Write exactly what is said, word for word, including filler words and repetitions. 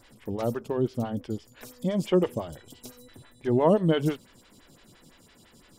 for laboratory scientists and certifiers. The alarm measures